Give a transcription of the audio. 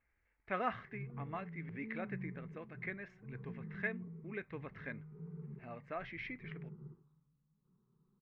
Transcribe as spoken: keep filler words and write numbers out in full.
טרחתי, עמלתי והקלטתי את הרצאות הכנס לטובתכם ולטובתכן. ההרצאה השישית יש לפרוטוקול.